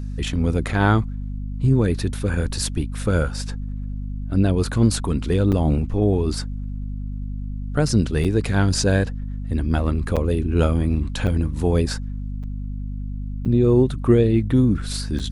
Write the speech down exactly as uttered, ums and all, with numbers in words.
With a cow, he waited for her to speak first, and there was consequently a long pause. Presently the cow said, in a melancholy, lowing tone of voice, "The old grey goose is